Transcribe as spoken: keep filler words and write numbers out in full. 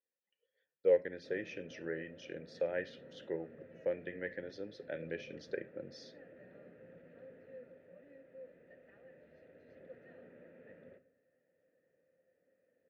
The organizations range in size, scope, funding mechanisms, and mission statements.